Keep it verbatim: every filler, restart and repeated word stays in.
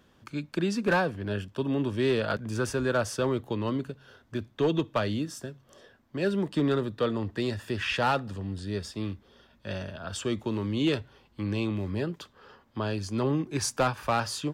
Crise grave, né? Todo mundo vê a desaceleração econômica de todo o país, né? Mesmo que a União da Vitória não tenha fechado, vamos dizer assim, é, a sua economia em nenhum momento, mas não está fácil